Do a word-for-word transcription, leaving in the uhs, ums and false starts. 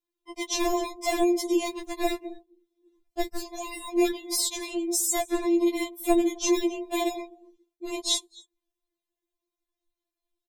At the trail down to the end of the river, a clear running stream separated it from an adjoining meadow, which